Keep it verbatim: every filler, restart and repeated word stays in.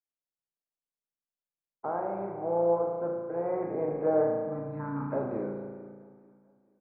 I was sprayed in red with yellow edges.